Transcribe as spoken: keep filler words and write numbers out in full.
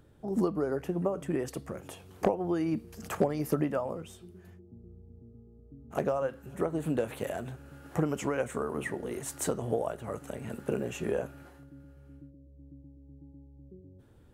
Liberator took about two days to print. Probably twenty, thirty dollars. I got it directly from DefCAD, pretty much right after it was released, so the whole I T A R thing hadn't been an issue yet.